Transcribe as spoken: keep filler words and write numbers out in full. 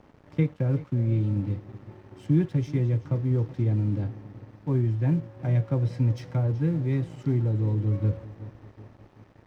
Tekrar kuyuya indi. Suyu taşıyacak kabı yoktu yanında. O yüzden ayakkabısını çıkardı ve suyla doldurdu.